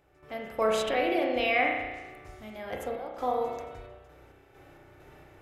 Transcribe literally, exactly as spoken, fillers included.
And pour straight in there. I know it's a little cold.